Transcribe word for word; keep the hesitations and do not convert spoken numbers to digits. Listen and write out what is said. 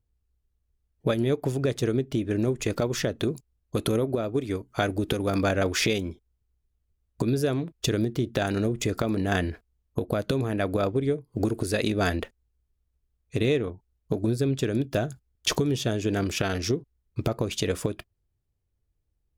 Wanyuma y'okuvuga kilomita ibiri n'obucweka bushatu otoora ogwa buryo aha ruguuto rwa Mbarara Bushenyi. Gumizamu kilomita itaano n'obucweka munaana okwata omuhanda gwa buryo ogurikuza Ibanda. Rero ogumizemu kilomita kikumi nshanju na mushanju mpaka ohikire Fort.